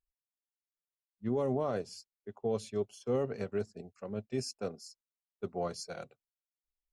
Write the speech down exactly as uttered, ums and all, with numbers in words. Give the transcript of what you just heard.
"You are wise, because you observe everything from a distance," the boy said.